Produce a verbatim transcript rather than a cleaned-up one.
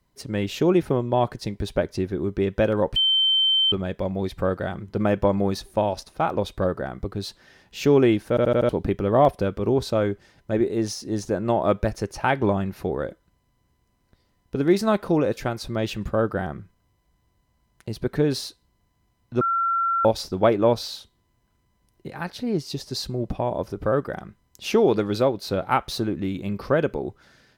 to me, surely from a marketing perspective, it would be a better option the Made by Moyes program, the Made by Moyes fast fat loss program, because surely that's what people are after, but also maybe is is there not a better tagline for it? But the reason I call it a transformation program is because the loss, the weight loss, it actually is just a small part of the program. Sure, the results are absolutely incredible.